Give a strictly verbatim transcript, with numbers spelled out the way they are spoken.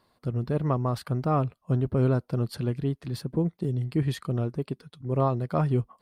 Ermamaa skandaal on juba ületanud selle kriitilise punkti ning ühiskonnale tekitatud moraalne kahju